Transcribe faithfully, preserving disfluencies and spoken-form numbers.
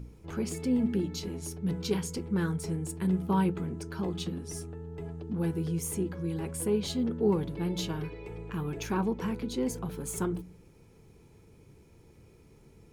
Pristine beaches, majestic mountains, and vibrant cultures. Whether you seek relaxation or adventure, our travel packages offer something